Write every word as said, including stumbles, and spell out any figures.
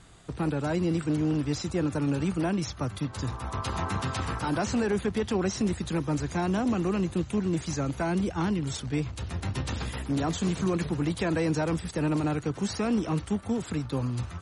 Pandraraha ny anivon'ny Université Antananarivo na ny Spatut. Andrasana ireo fepetra ho raisin'ny fitondrana-mpanjakana manolana ny tontolon'ny fizahantany any Losobe. Miantso ny filohan'ny Repoblika handray anjara amin'ny fifidianana manaraka kosa ny Antoko Freedom.